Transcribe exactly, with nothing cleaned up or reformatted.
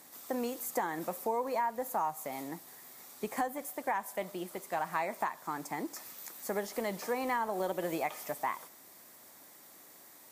the meat's done, before we add the sauce in, because it's the grass-fed beef, it's got a higher fat content, so we're just going to drain out a little bit of the extra fat.